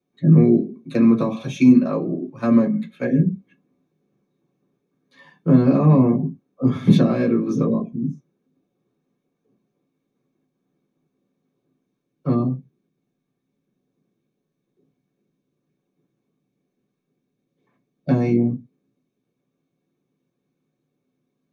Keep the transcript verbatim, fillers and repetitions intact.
كانوا كانوا متوحّشين أو هَمَج فاهم؟ أنا آه، مش عارف بصراحة بس آه. أيوه.